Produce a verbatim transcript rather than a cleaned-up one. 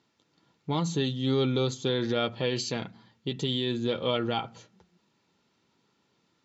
Once you lose the patient, it is a wrap.